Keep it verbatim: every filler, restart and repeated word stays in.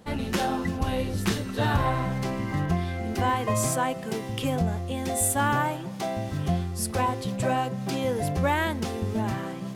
And you don't waste your time. Invite a psycho killer inside. Scratch a drug dealer's brand new ride.